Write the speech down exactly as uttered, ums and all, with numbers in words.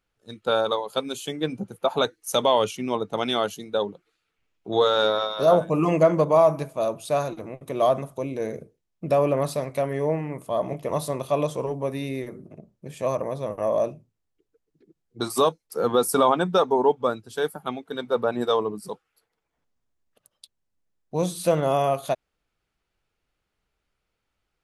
انت لو اخدنا الشنجن انت تفتح لك سبعة وعشرين ولا ثمانية وعشرين دولة. و لا وكلهم جنب بعض فسهل، ممكن لو قعدنا في كل دولة مثلا كام يوم فممكن أصلا نخلص أوروبا دي في شهر مثلا أو أقل. بالظبط. بس لو هنبدأ بأوروبا انت شايف احنا ممكن نبدأ بأنهي دولة بالظبط؟ بص أنا